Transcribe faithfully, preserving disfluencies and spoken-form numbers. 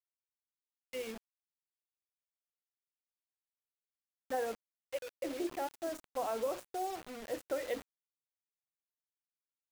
Sí. Claro, en mi caso es como agosto, mm, estoy en